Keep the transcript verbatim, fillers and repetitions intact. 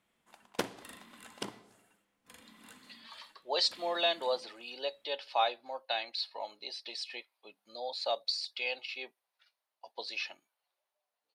Westmoreland was re-elected five more times from this district with no substantive opposition.